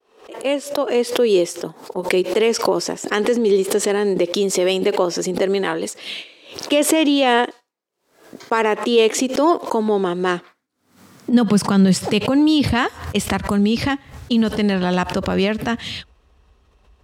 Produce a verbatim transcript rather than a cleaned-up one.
Esto, esto y esto, ok, tres cosas. Antes mis listas eran de quince, veinte cosas interminables. ¿Qué sería para ti éxito como mamá? No, pues cuando esté con mi hija, estar con mi hija y no tener la laptop abierta.